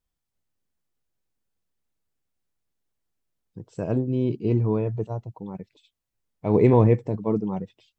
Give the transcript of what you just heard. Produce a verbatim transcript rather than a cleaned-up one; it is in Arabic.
بتسألني ايه الهوايات بتاعتك ومعرفتش، او ايه موهبتك برضو معرفتش.